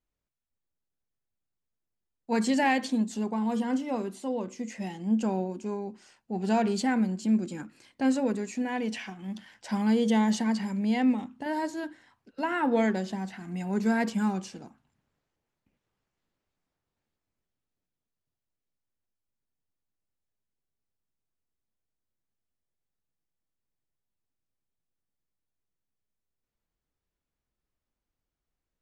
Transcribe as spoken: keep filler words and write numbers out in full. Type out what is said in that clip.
我其实还挺直观，我想起有一次我去泉州，就我不知道离厦门近不近啊，但是我就去那里尝尝了一家沙茶面嘛，但是它是辣味儿的沙茶面，我觉得还挺好吃的。